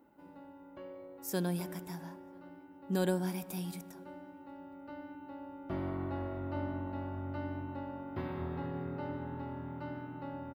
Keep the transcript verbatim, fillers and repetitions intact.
その館は呪われていると。